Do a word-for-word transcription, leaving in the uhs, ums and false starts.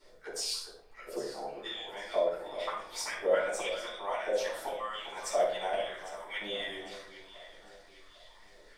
it's hopefully not hard. Right, it's like right at your forward, and it's like, you know, when you